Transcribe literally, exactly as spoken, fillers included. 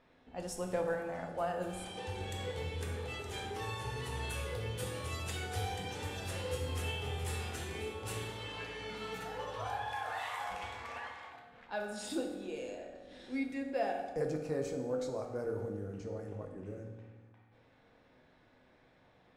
I just looked over and there it was. I was just like, yeah, we did that. Education works a lot better when you're enjoying what you're doing.